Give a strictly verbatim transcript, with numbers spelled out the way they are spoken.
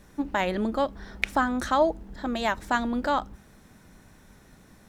ไปแล้วมึงก็ฟังเขาถ้าไม่อยากฟังมึงก็